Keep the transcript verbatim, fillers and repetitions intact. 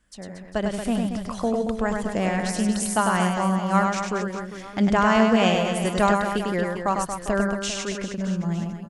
But a faint, cold breath of air seemed to sigh along the arched roof and die away as the dark figure crossed the third streak of moonlight.